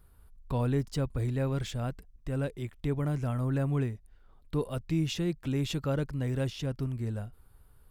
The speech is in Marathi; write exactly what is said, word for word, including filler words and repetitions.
कॉलेजच्या पहिल्या वर्षात त्याला एकटेपणा जाणवल्यामुळे तो अतिशय क्लेशकारक नैराश्यातून गेला.